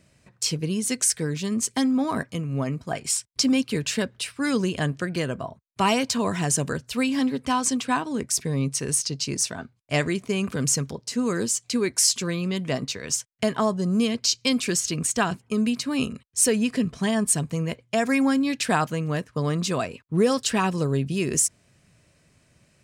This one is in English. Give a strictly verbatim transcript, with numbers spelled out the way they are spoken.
activities, excursions, and more in one place to make your trip truly unforgettable. Viator has over three hundred thousand travel experiences to choose from. Everything from simple tours to extreme adventures and all the niche, interesting stuff in between. So you can plan something that everyone you're traveling with will enjoy. Real traveler reviews